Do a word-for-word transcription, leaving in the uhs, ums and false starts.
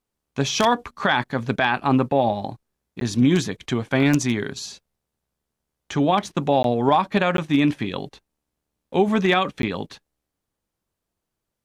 The sharp crack of the bat on the ball is music to a fan's ears. To watch the ball rocket out of the infield, over the outfield,